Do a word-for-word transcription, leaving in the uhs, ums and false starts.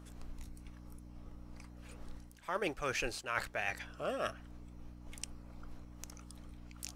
Harming potions knockback. Ah.